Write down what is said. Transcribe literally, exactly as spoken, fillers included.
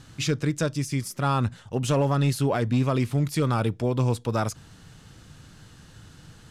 Vyše tridsať tisíc strán. Obžalovaní sú aj bývalí funkcionári pôdohospodárskej